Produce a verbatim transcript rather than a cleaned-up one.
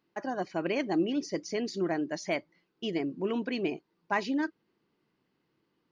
quatre de febrer de mil set-cents noranta-set, ídem, volum primer, pàgina